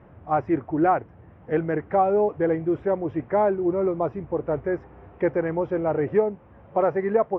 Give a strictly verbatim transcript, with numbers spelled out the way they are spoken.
a circular. El mercado de la industria musical, uno de los más importantes que tenemos en la región, para seguirle apoyando.